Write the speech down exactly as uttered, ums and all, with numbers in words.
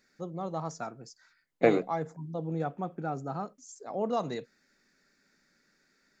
bunlar daha serbest. Evet. iPhone'da bunu yapmak biraz daha oradan da yap.